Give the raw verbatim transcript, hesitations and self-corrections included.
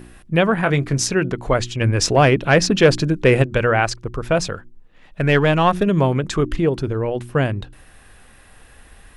Never having considered the question in this light, I suggested that they had better ask the professor, and they ran off in a moment to appeal to their old friend.